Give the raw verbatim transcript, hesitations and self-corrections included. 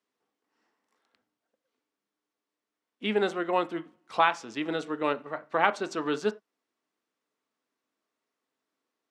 Even as we're going through classes, even as we're going, perhaps it's a resistance